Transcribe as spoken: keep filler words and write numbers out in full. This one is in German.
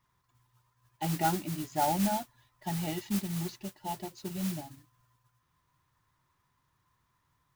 Ein Gang in die Sauna kann helfen, den Muskelkater zu lindern.